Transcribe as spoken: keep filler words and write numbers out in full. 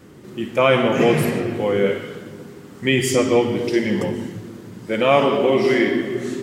i tajno vodstvo koje mi sad ovdje činimo, gde narod Božiji